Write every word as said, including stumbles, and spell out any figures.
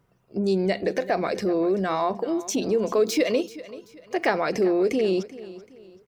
nhìn nhận được tất cả mọi thứ nó cũng chỉ như một câu chuyện ý. Tất cả mọi thứ thì